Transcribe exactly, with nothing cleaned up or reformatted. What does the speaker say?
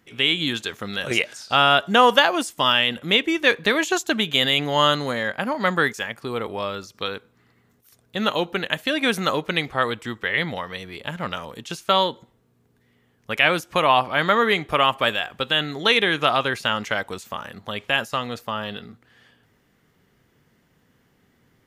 They used it from this. Oh, yes. Uh, no, that was fine. Maybe there there was just a beginning one where I don't remember exactly what it was, but in the open, I feel like it was in the opening part with Drew Barrymore. Maybe I don't know. It just felt like I was put off. I remember being put off by that, but then later the other soundtrack was fine. Like that song was fine, and